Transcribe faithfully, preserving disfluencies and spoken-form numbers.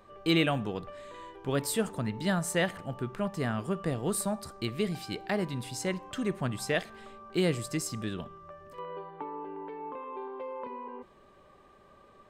et les lambourdes. Pour être sûr qu'on ait bien un cercle, on peut planter un repère au centre et vérifier à l'aide d'une ficelle tous les points du cercle et ajuster si besoin.